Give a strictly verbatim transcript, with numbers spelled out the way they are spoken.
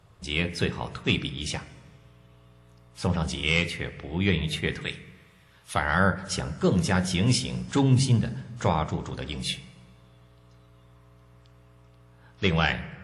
杰最好退避一下。宋尚杰却不愿意却退，反而想更加警醒、忠心地抓住主的应许。另外，